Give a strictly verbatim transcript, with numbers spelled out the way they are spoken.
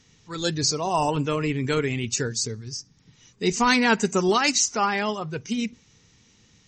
religious at all and don't even go to any church service. They find out that the lifestyle of the people